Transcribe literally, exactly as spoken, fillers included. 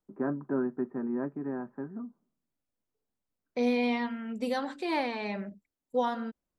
¿Qué ámbito de especialidad quieres hacerlo? Eh, digamos que cuando